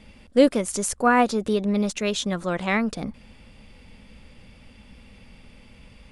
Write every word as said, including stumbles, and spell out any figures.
Lucas disquieted the administration of Lord Harrington.